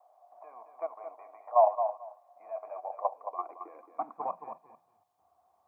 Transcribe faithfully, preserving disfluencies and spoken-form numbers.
Do, do ring me because you never know what problems might occur. Thanks for watching.